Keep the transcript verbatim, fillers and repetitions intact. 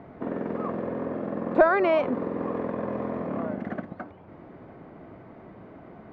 Turn it.